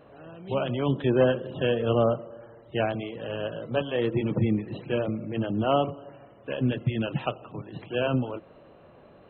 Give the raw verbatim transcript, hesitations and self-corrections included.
وأن ينقذ سائر يعني من لا يدين بدين الإسلام من النار، لأن الدين الحق هو الإسلام.